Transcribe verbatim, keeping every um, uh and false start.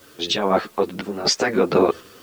W rozdziałach od dwunastego do